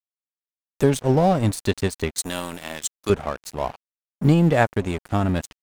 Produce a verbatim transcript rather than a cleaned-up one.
There's a law in statistics known as Goodhart's Law, named after the economist